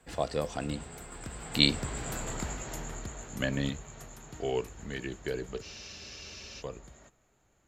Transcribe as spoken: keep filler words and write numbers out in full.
फातिहा खानी की। मैंने और मेरे प्यारे बच्चों पर